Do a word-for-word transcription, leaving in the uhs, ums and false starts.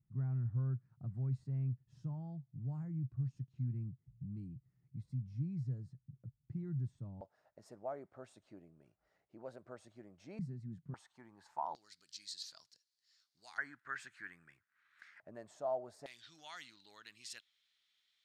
ground and heard a voice saying, Saul, why are you persecuting me? You see, Jesus appeared to Saul and said, why are you persecuting me? He wasn't persecuting Jesus, he was persecuting his followers, but Jesus felt it. Why are you persecuting me? And then Saul was saying, who are you, Lord? And he said,